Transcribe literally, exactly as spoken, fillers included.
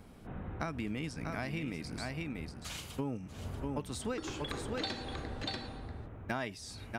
That'd be amazing. That'd be I hate amazing. mazes. I hate mazes. Boom. Boom. Oh, it's a switch. Oh, it's a switch. Nice.